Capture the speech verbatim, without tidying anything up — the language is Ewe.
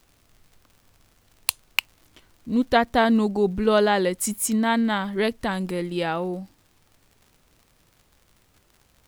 Nutata nogo blɔ la le titina na rectangeliawo.